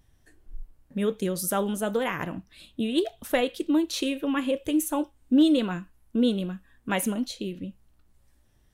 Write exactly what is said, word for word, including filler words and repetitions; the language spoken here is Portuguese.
Meu Deus, os alunos adoraram. E foi aí que mantive uma retenção mínima, mínima, mas mantive.